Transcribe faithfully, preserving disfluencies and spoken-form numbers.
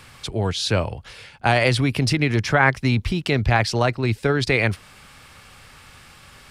or so. Uh, as we continue to track the peak impacts likely Thursday and